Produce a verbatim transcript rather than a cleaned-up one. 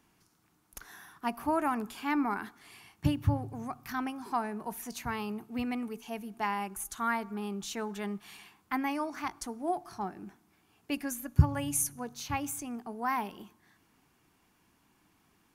I caught on camera people coming home off the train, women with heavy bags, tired men, children, and they all had to walk home because the police were chasing away